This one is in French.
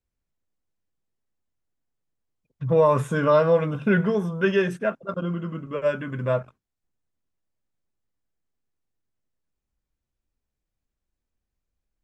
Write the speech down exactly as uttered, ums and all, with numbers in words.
Wow, c'est vraiment le, le gonze bégaye escape.